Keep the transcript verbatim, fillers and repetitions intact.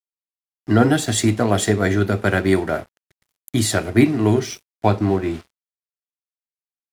No necessita la seva ajuda per a viure, i servint-los pot morir.